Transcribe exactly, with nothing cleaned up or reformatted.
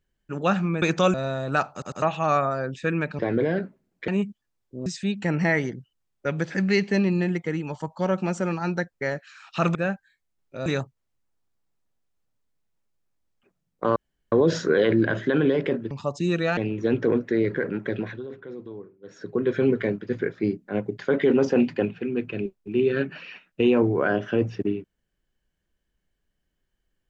الوهم بإيطاليا، آه لا صراحة الفيلم كان تعملها. يعني فيه كان هايل. طب بتحب ايه تاني نيللي كريم؟ افكرك مثلا عندك آه، حرب ده، آه، اه، بص الافلام اللي هي كانت بت... كان خطير يعني. كان زي انت قلت، هي ك- كانت محدوده في كذا دور، بس كل فيلم كانت بتفرق فيه. انا كنت فاكر مثلا كان فيلم كان ليها هي وخالد سليم.